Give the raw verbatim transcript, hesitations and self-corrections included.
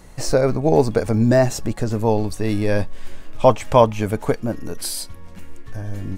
So the wall's a bit of a mess because of all of the uh, hodgepodge of equipment that's um,